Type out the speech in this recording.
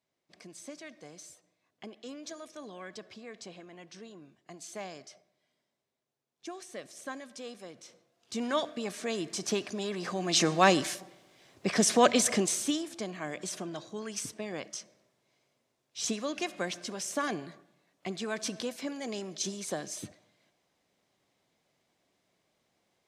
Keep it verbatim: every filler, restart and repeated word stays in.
Considered this, an angel of the Lord appeared to him in a dream and said, "Joseph, son of David, do not be afraid to take Mary home as your wife, because what is conceived in her is from the Holy Spirit. She will give birth to a son, and you are to give him the name Jesus,